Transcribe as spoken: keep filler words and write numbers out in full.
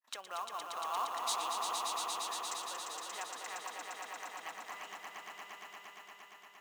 Trong đó còn có ca sĩ nắm tay.